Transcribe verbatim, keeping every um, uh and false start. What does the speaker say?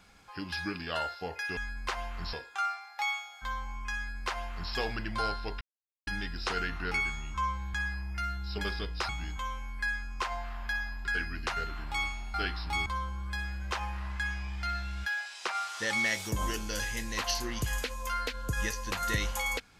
it was really all fucked up. And so, and so many motherfucking niggas say they better than me. So let's up this a bit. If they really better than me. Thanks, Luke. That Mac gorilla in that tree. Yesterday,